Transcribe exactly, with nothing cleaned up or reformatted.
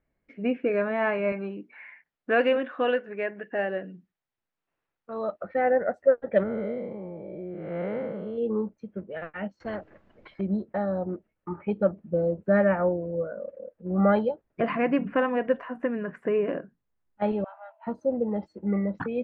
خفيف يا جماعة يعني، اللي هو جامد خالص بجد فعلا. هو فعلا اصلا كمان ان انت تبقي عايشه في بيئه محيطه بزرع و... وميه. الحاجات دي فعلا بجد بتحسن من النفسية. ايوه، بتحسن من نفس من نفسيه